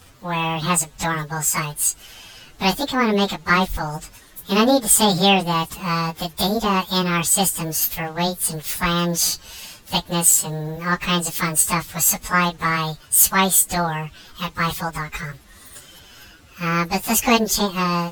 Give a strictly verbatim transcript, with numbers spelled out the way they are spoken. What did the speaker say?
where it has a door on both sides. But I think I want to make a bifold. And I need to say here that uh, the data in our systems for weights and flange thickness and all kinds of fun stuff was supplied by Swice Door at bifold dot com. Uh, but let's go ahead and cha- uh,